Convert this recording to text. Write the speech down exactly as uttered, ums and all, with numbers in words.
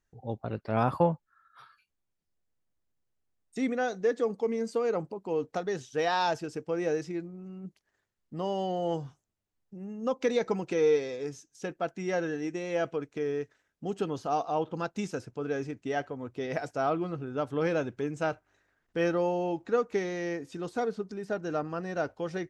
o para el trabajo. Sí, mira, de hecho, un comienzo era un poco, tal vez reacio, se podía decir, mm, no, no quería como que es- ser partidario de la idea porque mucho nos a- automatiza, se podría decir que ya como que hasta a algunos les da flojera de pensar, pero creo que si lo sabes utilizar de la manera correcta,